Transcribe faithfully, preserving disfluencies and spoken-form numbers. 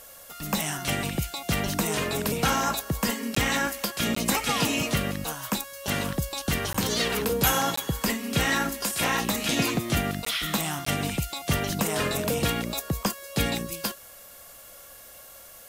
and down, baby. Up and down, baby. Up and down. Can you take the heat? Uh, uh, up and down. Got the heat. Up and down, baby. Up and down, baby.